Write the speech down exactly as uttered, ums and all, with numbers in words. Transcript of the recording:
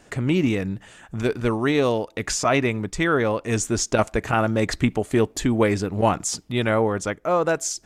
comedian, the the real exciting material is the stuff that kind of makes people feel two ways at once, you know, where it's like, oh, that's